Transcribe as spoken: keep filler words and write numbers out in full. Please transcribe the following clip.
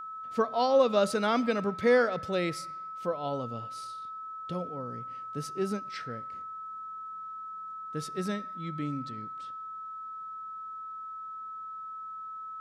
for all of us, and I'm going to prepare a place for all of us. Don't worry. This isn't trick. This isn't you being duped.